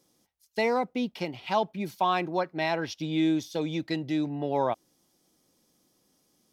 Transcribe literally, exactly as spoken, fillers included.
Therapy can help you find what matters to you so you can do more of it.